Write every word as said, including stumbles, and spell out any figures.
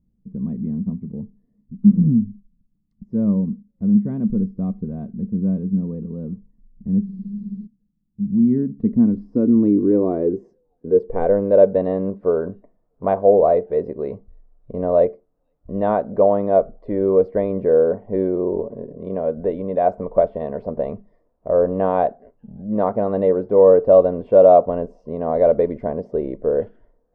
that might be uncomfortable. So I've been trying to put a stop to that because that is no way to live. And it's weird to kind of suddenly realize this pattern that I've been in for my whole life, basically. You know, like not going up to a stranger who, you know, that you need to ask them a question or something, or not knocking on the neighbor's door to tell them to shut up when it's, you know, I got a baby trying to sleep, or